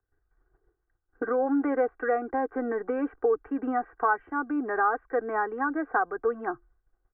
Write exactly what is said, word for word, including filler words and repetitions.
रोम दे रेस्टोरेंटा च निर्देश पोथी दियां सफारशां भी नराज करने आह्लियां गै साबत होइयां।